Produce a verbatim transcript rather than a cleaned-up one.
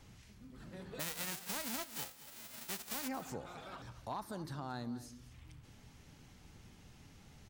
and, and it's quite helpful. It's quite helpful. Oftentimes,